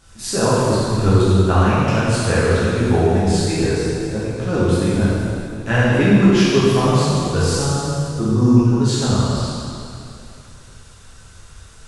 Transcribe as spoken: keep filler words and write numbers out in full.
Self is composed of nine transparent and evolving spheres that enclose the Earth, and in which were fastened the sun, the moon, and the stars.